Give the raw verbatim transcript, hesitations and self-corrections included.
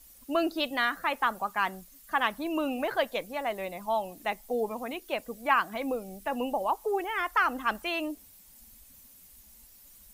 มึงคิดนะใครต่ำกว่ากันขนาดที่มึงไม่เคยเก็บที่อะไรเลยในห้องแต่กูเป็นคนที่เก็บทุกอย่างให้มึงแต่มึงบอกว่ากูเนี่ยนะต่ำถามจริง